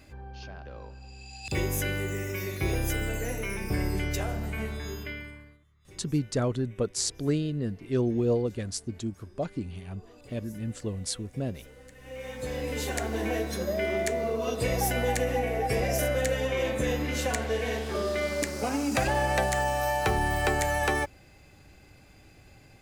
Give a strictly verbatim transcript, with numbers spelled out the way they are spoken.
Shadow. To be doubted, but spleen and ill will against the Duke of Buckingham had an influence with many.